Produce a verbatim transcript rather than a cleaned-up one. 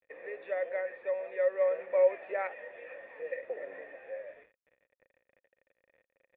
The dragon sound you run bout ya.